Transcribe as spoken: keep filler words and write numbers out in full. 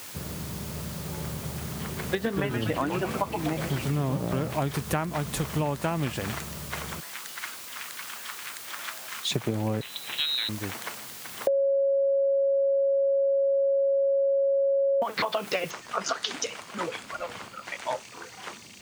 There's a med kit. I need a fucking med kit. I don't know. I took dam. I took a lot of damage then. Should be alright. Oh my god, I'm dead. I'm fucking dead. No, wait, no, no, no, no.